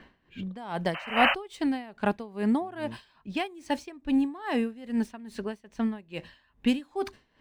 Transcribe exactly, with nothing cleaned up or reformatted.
Да, да, червоточины, кротовые норы. Мгм. Я не совсем понимаю, и уверена, со мной согласятся многие, переход